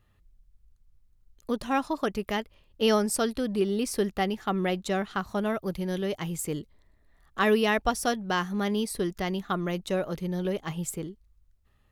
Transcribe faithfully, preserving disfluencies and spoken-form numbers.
ওঠৰ শ শতিকাত এই অঞ্চলটো দিল্লী চুলতানী সাম্ৰাজ্যৰ শাসনৰ অধীনলৈ আহিছিল আৰু ইয়াৰ পাছত বাহমানি চুলতানী সাম্ৰাজ্যৰ অধীনলৈ আহিছিল।